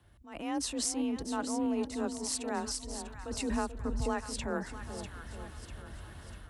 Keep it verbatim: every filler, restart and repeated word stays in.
My answer seemed not only to have distressed, but to have perplexed her.